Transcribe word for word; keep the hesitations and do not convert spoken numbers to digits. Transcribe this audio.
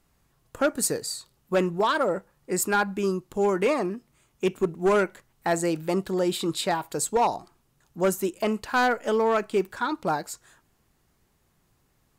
purposes. When water is not being poured in, it would work as a ventilation shaft as well. Was the entire Ellora Cave complex